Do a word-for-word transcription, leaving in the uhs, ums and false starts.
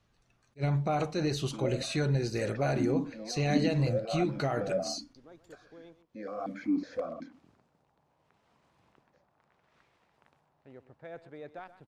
Gran parte de sus colecciones de herbario se hallan en Kew Gardens.